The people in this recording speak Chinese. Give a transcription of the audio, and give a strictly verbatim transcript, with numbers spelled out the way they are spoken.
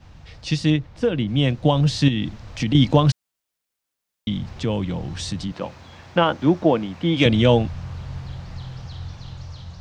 其实这里面光是举例，光是就有十几种。那如果你第一个你用